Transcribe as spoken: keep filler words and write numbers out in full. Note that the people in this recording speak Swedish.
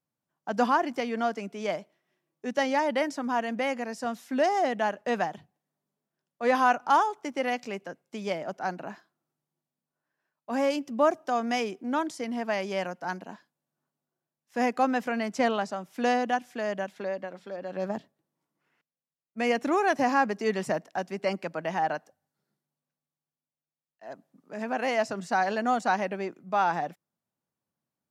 Att då har inte jag ju någonting till ge. Utan jag är den som har en bägare som flödar över. Och jag har alltid tillräckligt att ge åt andra. Och det är inte bortom mig någonsin det vad jag ger åt andra. För det kommer från en källa som flödar, flödar, flödar och flödar över. Men jag tror att det har betydelse att, att vi tänker på det här att det var det som sa, eller någon sa här då vi var här.